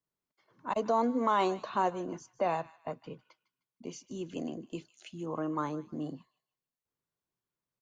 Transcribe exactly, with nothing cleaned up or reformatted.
I don't mind having a stab at it this evening if you remind me.